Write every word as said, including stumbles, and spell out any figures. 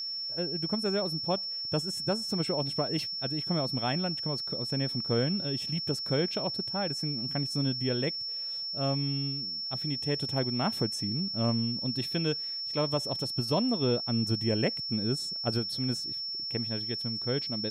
Du kommst ja sehr aus dem Pott. Das ist, das ist zum Beispiel auch eine Sprache. Ich, also ich komme ja aus dem Rheinland, ich komme aus, aus der Nähe von Köln. Ich liebe das Kölsche auch total. Deswegen kann ich so eine Dialekt-Affinität ähm, total gut nachvollziehen. Ähm, und ich finde, ich glaube, was auch das Besondere an so Dialekten ist, also zumindest, ich kenne mich natürlich jetzt mit dem Kölschen am besten